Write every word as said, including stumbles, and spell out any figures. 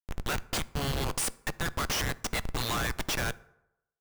let people submit their questions in the live chat.